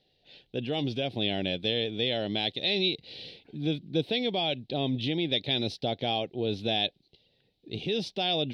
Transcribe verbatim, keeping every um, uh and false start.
The drums definitely aren't it. They they are immaculate. And he, the the thing about um, Jimmy that kind of stuck out was that his style of